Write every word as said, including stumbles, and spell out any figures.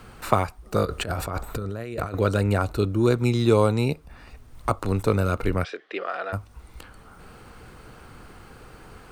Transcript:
fatto, cioè ha fatto, lei ha guadagnato due milioni appunto nella prima settimana.